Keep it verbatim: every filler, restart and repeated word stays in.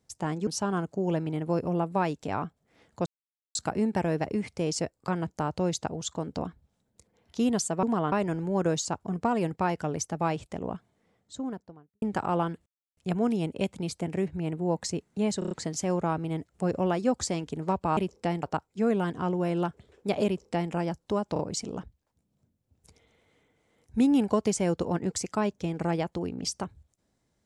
Jumalan sanan kuuleminen voi olla vaikeaa, koska ympäröivä yhteisö kannattaa toista uskontoa. Kiinassa Jumalan painon muodoissa on paljon paikallista vaihtelua. Suunnattoman pinta-alan ja monien etnisten ryhmien vuoksi Jeesuksen seuraaminen voi olla jokseenkin vapaa erittäin rata joillain alueilla ja erittäin rajattua toisilla. Mingin kotiseutu on yksi kaikkein rajatuimmista.